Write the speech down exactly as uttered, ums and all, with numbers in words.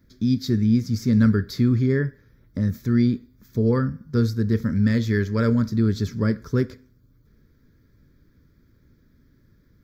each of these. You see a number two here and three, four. Those are the different measures. What I want to do is just right click